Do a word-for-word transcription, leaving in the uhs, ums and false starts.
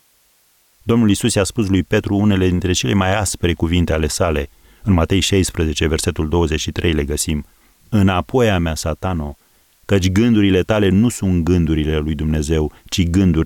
Domnul Iisus i-a spus lui Petru unele dintre cele mai aspre cuvinte ale sale. În Matei șaisprezece, versetul douăzeci și trei le găsim: Înapoi a mea, Satano, căci gândurile tale nu sunt gândurile lui Dumnezeu, ci gânduri